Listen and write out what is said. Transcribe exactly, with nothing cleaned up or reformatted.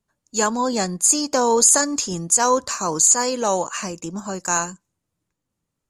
有無人知道新田洲頭西路係點去㗎